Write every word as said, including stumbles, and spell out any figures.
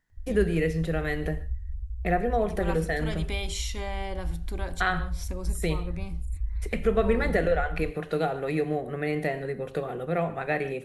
Ti devo dire, sinceramente. È la prima volta Tipo che la lo frittura di sento. pesce, la frittura, cioè Ah, queste cose qua, sì. capi? E probabilmente Boh. allora anche in Portogallo, io mo non me ne intendo di Portogallo, però magari